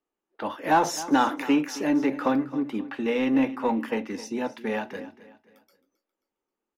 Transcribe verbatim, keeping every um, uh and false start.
Doch erst nach Kriegsende konnten die Pläne konkretisiert werden.